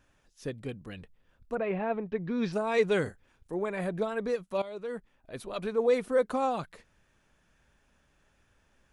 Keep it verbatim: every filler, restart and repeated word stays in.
said Gudbrand. "But I haven't a goose either, for when I had gone a bit farther, I swapped it away for a cock."